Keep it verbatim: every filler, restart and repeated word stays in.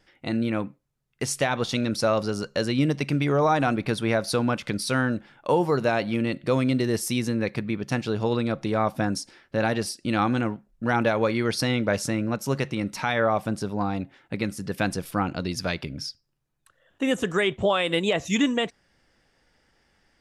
and, you know, establishing themselves as a, as a unit that can be relied on, because we have so much concern over that unit going into this season that could be potentially holding up the offense, that I just, you know, I'm going to round out what you were saying by saying, let's look at the entire offensive line against the defensive front of these Vikings. I think that's a great point. And yes, you didn't mention